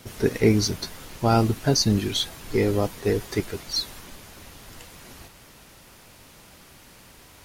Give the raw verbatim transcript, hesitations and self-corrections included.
at the exit while the passengers gave up their tickets.